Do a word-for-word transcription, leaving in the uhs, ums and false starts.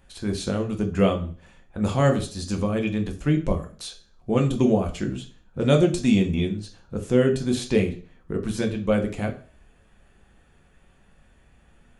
to the sound of the drum, and the harvest is divided into three parts, one to the watchers, another to the Indians, a third to the state, represented by the cap